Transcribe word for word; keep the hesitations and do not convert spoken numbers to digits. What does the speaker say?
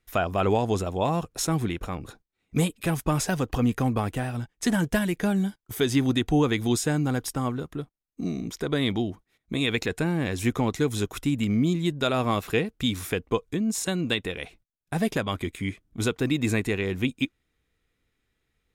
faire valoir vos avoirs sans vous les prendre. Mais quand vous pensez à votre premier compte bancaire, tu sais, dans le temps à l'école, là, vous faisiez vos dépôts avec vos scènes dans la petite enveloppe. Là. Hum, c'était bien beau. Mais avec le temps, ce vieux compte-là vous a coûté des milliers de dollars en frais, puis vous ne faites pas une scène d'intérêt. Avec la Banque Q, vous obtenez des intérêts élevés et